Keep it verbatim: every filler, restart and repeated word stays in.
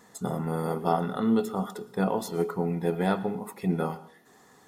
Die Maßnahme war in Anbetracht der Auswirkungen der Werbung auf Kinder